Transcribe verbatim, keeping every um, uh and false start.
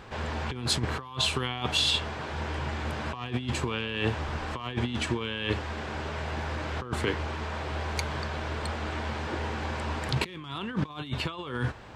Doing some cross wraps, five each way, five each way. Perfect. Okay, my underbody color